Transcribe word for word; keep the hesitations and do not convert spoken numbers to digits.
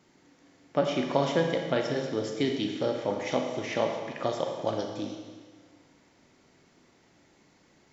but she cautioned that prices will still differ from shops to shops because of quality